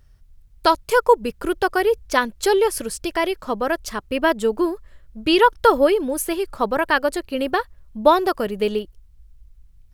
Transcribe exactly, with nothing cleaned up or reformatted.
ତଥ୍ୟକୁ ବିକୃତ କରି ଚାଞ୍ଚଲ୍ୟ ସୃଷ୍ଟିକାରୀ ଖବର ଛାପିବା ଯୋଗୁଁ ବିରକ୍ତ ହୋଇ ମୁଁ ସେହି ଖବରକାଗଜ କିଣିବା ବନ୍ଦ କରିଦେଲି।